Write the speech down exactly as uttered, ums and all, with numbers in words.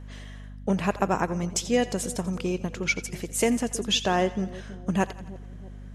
und hat aber argumentiert, dass es darum geht, Naturschutz effizienter zu gestalten und hat